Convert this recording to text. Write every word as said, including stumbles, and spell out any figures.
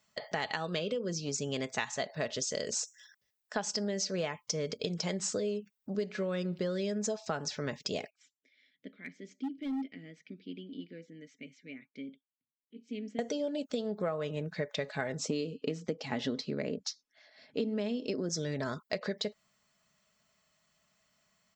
that Almeida was using in its asset purchases. Customers reacted intensely, withdrawing billions of funds from F T X. The crisis deepened as competing egos in the space reacted. It seems that the only thing growing in cryptocurrency is the casualty rate. In May, it was Luna, a crypto